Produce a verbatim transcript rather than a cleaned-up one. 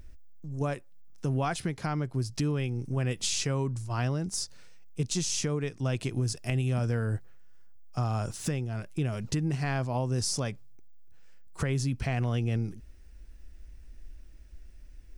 what the Watchmen comic was doing when it showed violence, it just showed it like it was any other uh, thing on it. You know, it didn't have all this like crazy paneling and